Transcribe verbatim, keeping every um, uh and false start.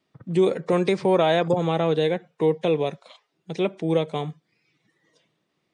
जो twenty four आया वो हमारा हो जाएगा टोटल वर्क, मतलब पूरा काम।